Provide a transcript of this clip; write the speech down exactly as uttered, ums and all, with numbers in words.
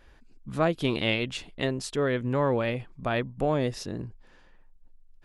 Viking Age and Story of Norway by Boyesen.